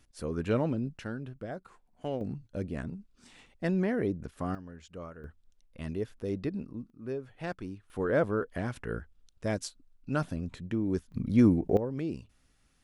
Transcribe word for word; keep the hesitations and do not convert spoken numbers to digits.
So the gentleman turned back home again and married the farmer's daughter. And if they didn't live happy forever after, that's nothing to do with you or me.